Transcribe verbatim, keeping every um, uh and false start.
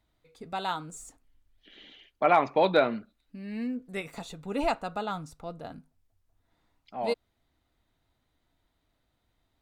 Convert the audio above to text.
balans. Balanspodden. Mm, det kanske borde heta Balanspodden. Ja. Vi...